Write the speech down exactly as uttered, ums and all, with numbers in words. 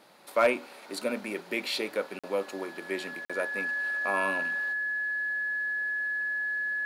fight is going to be a big shakeup in the welterweight division, because I think um,